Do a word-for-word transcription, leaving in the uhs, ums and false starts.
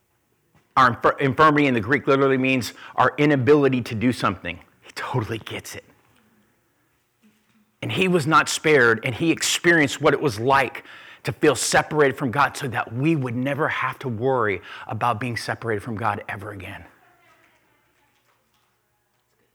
Our infirmity in the Greek literally means our inability to do something. He totally gets it. And he was not spared, and he experienced what it was like to feel separated from God so that we would never have to worry about being separated from God ever again.